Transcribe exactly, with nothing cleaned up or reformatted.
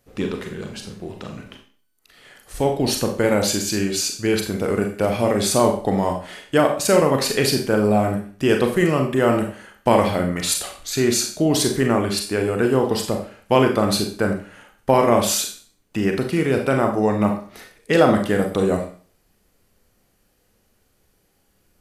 tietokirjoja, mistä me puhutaan nyt. Fokusta peräsi siis viestintäyrittäjä Harri Saukkomaa. Ja seuraavaksi esitellään Tieto Finlandian parhaimmista. Siis kuusi finalistia, joiden joukosta valitaan sitten paras tietokirja tänä vuonna. Elämäkertoja.